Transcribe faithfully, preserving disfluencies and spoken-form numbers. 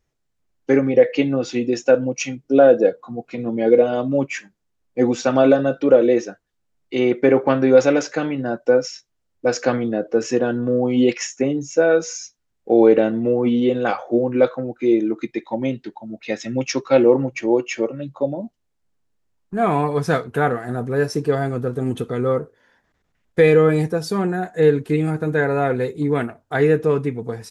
pero mira que no soy de estar mucho en playa, como que no me agrada mucho. Me gusta más la naturaleza. Eh, pero cuando ibas a las caminatas, las caminatas eran muy extensas o eran muy en la jungla, como que lo que te comento, como que hace mucho calor, mucho bochorno, incómodo. No, o sea, claro, en la playa sí que vas a encontrarte mucho calor, pero en esta zona el clima es bastante agradable y bueno, hay de todo tipo, pues